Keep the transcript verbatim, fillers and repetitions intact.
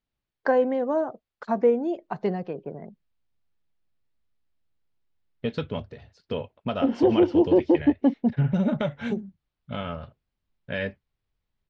かいめは壁に当てなきゃいけない。いや、ちょっと待って。ちょっと、まだそこまで想像できてない。うん。えーっ